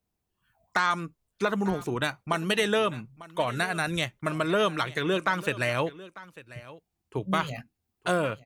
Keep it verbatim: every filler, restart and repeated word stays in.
ตามรัฐธรรมนูญหกสิบน่ะมันไม่ได้เริ่มก่อนหน้านั้นไงมันมันเริ่มหลังจากเลือกตั้งเสร็จแล้วถูกป่ะเออ